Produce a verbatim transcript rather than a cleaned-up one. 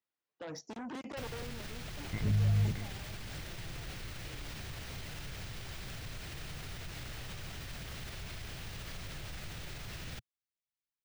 Does dim byd ar ôl